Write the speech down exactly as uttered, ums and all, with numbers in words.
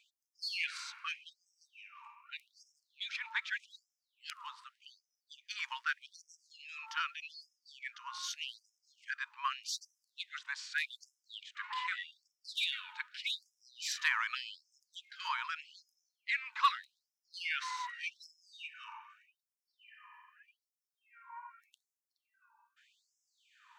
Motion picture. It was the evil that turned into a snake-headed monster. It was this same to kill, to keep, staring at, coiling, in color. Yes.